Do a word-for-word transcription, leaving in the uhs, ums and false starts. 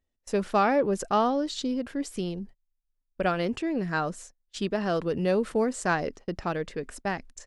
So far it was all as she had foreseen. But on entering the house, she beheld what no foresight had taught her to expect.